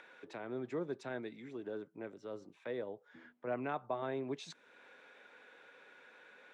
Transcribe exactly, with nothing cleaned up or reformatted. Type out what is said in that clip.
the time. The majority of the time, it usually doesn't, never doesn't fail. But I'm not buying, which is